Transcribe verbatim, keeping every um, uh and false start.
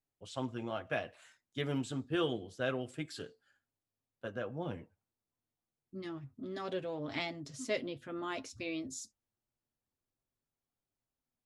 or something like that. Give him some pills, that'll fix it. But that won't. No, not at all. And certainly from my experience,